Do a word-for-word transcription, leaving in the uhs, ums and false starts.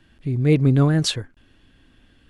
He made me no answer.